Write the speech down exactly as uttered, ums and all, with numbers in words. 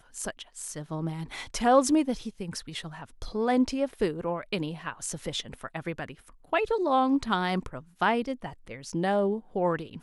such a civil man, tells me that he thinks we shall have plenty of food, or anyhow sufficient for everybody for quite a long time, provided that there's no hoarding.